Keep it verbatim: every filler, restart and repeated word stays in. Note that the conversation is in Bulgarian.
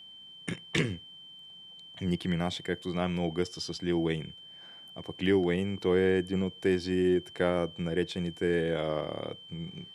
Ники Минаж, както знаем, много гъста с Лил Уейн. А пък Лил Уейн, той е един от тези така наречените а,